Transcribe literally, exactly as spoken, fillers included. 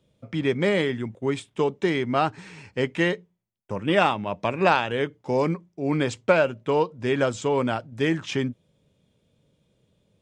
capire meglio questo tema è che torniamo a parlare con un esperto della zona del centro